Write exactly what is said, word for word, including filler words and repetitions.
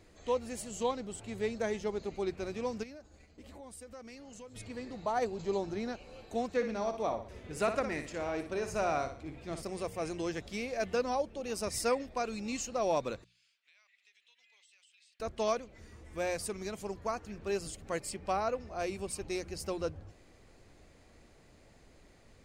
todos esses ônibus que vêm da região metropolitana de Londrina e que concentram também os ônibus que vêm do bairro de Londrina com o terminal atual. Exatamente, a empresa que nós estamos fazendo hoje aqui é dando autorização para o início da obra. Teve todo um processo licitatório, é, se eu não me engano foram quatro empresas que participaram, aí você tem a questão da